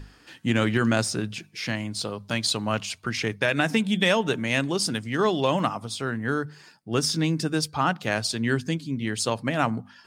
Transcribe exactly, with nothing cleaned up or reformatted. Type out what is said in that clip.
you know, your message, Shane. So thanks so much. Appreciate that. And I think you nailed it, man. Listen, if you're a loan officer and you're listening to this podcast and you're thinking to yourself, man, I'm,